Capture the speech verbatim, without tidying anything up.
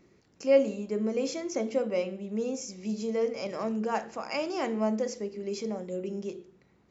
clearly the Malaysian central bank remains vigilant and on guard for any unwanted speculation on the ringgit